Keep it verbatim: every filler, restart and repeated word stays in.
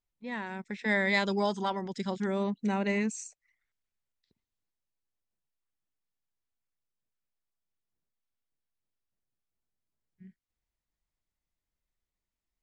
Yeah, for sure. Yeah, the world's a lot more multicultural nowadays.